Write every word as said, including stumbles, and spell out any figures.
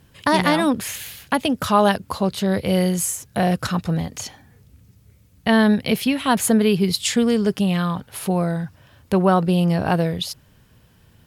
I, you know? I don't. F- I think call-out culture is a compliment. Um, if you have somebody who's truly looking out for the well-being of others,